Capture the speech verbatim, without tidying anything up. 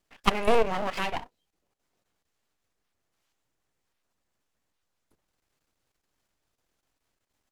حمامين اهم حاجه.